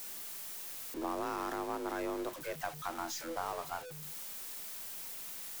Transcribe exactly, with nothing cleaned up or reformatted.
Бала Араван райондук жатаканасында алган.